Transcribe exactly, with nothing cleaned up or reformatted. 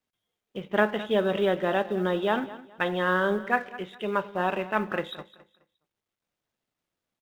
Estrategia berriak garatu nahian, baina hankak eskema zaharretan preso.